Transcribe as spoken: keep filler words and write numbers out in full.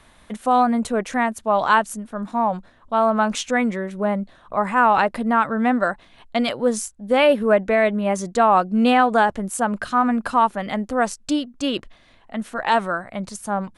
had fallen into a trance while absent from home, while among strangers, when or how I could not remember, and it was they who had buried me as a dog, nailed up in some common coffin and thrust deep, deep, and forever into some